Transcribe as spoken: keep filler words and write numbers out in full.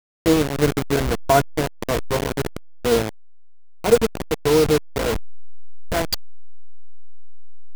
we're going to be doing the podcast about rolling the, how do we